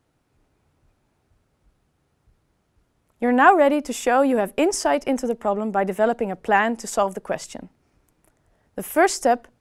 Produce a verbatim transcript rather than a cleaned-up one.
You're now ready to show you have insight into the problem by developing a plan to solve the question. The first step